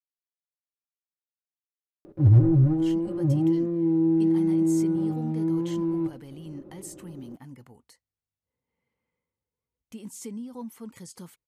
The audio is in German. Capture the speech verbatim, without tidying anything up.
Übertiteln in einer Inszenierung der Deutschen Oper Berlin als Streaming-Angebot. Die Inszenierung von Christoph